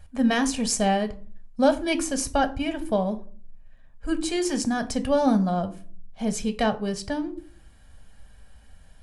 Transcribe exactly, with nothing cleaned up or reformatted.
The Master said, "Love makes a spot beautiful. Who chooses not to dwell in love? Has he got wisdom?"